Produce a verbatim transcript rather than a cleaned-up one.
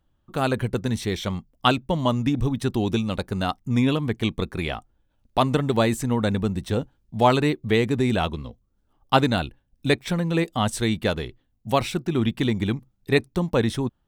കാലഘട്ടത്തിന് ശേഷം അല്പം മന്ദീഭവിച്ച തോതിൽ നടക്കുന്ന നീളം വെക്കൽ പ്രക്രിയ പന്ത്രണ്ട് വയസ്സിനോടനുബന്ധിച്ച് വളരെ വേഗതയിലാകുന്നു അതിനാൽ ലക്ഷണങ്ങളെ ആശ്രയിക്കാതെ വർഷത്തിലൊരിക്കലെങ്കിലും രക്തം പരിശോ